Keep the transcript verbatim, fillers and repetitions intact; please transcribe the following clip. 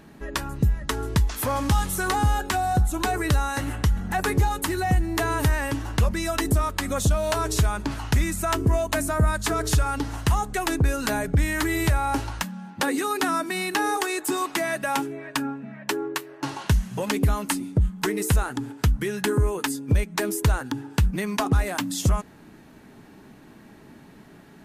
From Montserrat to Maryland, every county lend a hand. Go beyond the talk, we go show action. Peace and progress are attraction. How can we build Liberia? Now you know me, now we together. Bomi County, bring the sun, build the roads, make them stand. Nimba iron, strong.